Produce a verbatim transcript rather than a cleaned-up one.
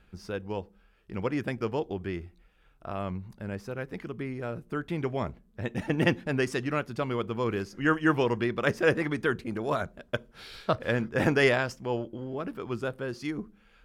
and said, well, you know, what do you think the vote will be? Um, and I said, I think it'll be uh, thirteen to one. And, and, then, and they said, you don't have to tell me what the vote is. Your your vote will be. But I said, I think it'll be thirteen to one. and and they asked, well, what if it was F S U?